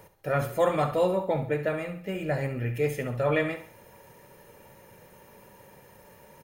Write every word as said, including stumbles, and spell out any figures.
transforma todo completamente y las enriquece notablemente.